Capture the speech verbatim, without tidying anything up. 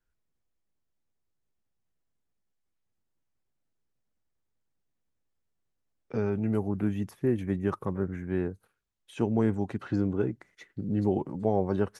Euh, numéro deux vite fait, je vais dire quand même, je vais sûrement évoquer Prison Break. Numéro, bon, on va dire que